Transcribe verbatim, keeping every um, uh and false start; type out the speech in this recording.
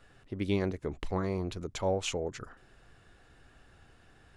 He began to complain to the tall soldier.